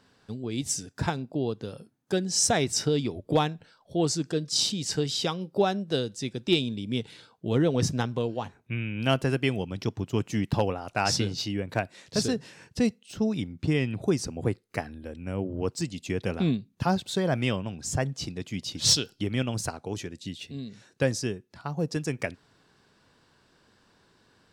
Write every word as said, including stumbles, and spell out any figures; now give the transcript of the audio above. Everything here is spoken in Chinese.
为止看过的跟赛车有关或是跟汽车相关的这个电影里面，我认为是 number one。 嗯，那在这边我们就不做剧透啦，大家进戏院看。但是这出影片为什么会感人呢？我自己觉得啦，嗯，它虽然没有那种煽情的剧情，是也没有那种洒狗血的剧情，嗯，但是它会真正感